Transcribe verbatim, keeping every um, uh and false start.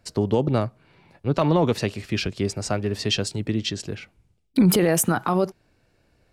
Это удобно. Ну, там много всяких фишек есть, на самом деле, все сейчас не перечислишь. Интересно. А вот